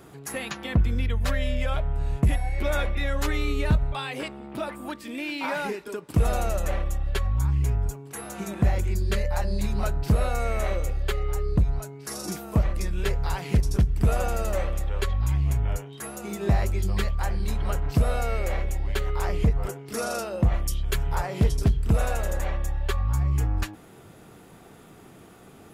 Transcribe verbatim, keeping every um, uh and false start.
Tank empty, need a re-up. Hit the plug, then re-up. I hit the plug for what you need. I hit the plug. He lagging lit, I need my drug. We fucking lit, I hit the plug. He lagging lit, I need my drug. I hit the plug. I hit the plug.